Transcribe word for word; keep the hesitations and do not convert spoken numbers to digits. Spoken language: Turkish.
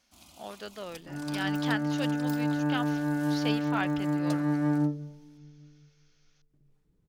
Orada da öyle. Yani kendi çocuğumu büyütürken f- şeyi fark ediyorum.